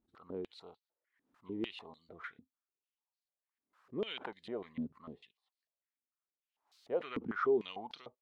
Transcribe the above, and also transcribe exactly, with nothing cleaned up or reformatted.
становится невесело на душе. Но это к делу не относится. Я туда пришел на утро,